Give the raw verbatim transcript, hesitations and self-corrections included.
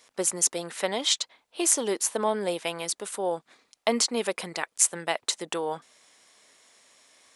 Business being finished, he salutes them on leaving as before, and never conducts them back to the door.